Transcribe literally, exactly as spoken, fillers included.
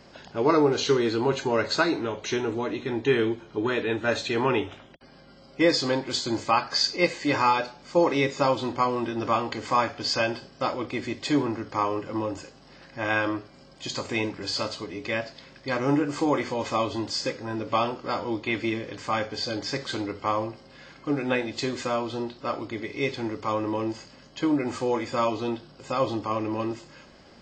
Now what I want to show you is a much more exciting option of what you can do, a way to invest your money. Here's some interesting facts. If you had forty-eight thousand pounds in the bank at five percent, that would give you two hundred pounds a month. Um, just off the interest, that's what you get. If you had one hundred forty-four thousand pounds sticking in the bank, that will give you at five percent six hundred pounds. one hundred ninety-two thousand pounds, that will give you eight hundred pounds a month. two hundred forty thousand pounds, one thousand pounds a month.